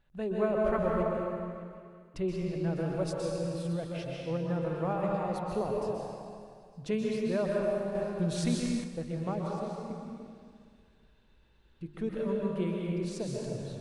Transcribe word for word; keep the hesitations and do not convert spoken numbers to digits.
They were probably meditating another Western insurrection or another Rye House plot. James therefore conceived that he might he could only gain sentence.